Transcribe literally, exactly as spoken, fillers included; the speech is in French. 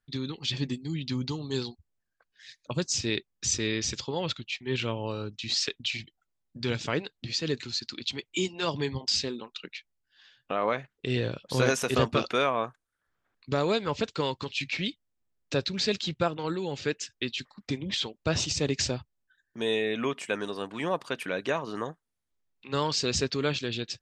De udon, j'ai fait des nouilles de udon maison. En fait, c'est c'est c'est trop marrant parce que tu mets genre euh, du sel, du de la farine, du sel et de l'eau, c'est tout. Et tu mets énormément de sel dans le truc. Ah ouais? Et euh, Ça, ouais, ça et fait la un peu pa- peur, hein. bah ouais, mais en fait quand quand tu cuis, t'as tout le sel qui part dans l'eau en fait, et du coup tes nouilles sont pas si salées que ça. Mais l'eau, tu la mets dans un bouillon après, tu la gardes, non? Non, c'est cette eau-là, je la jette.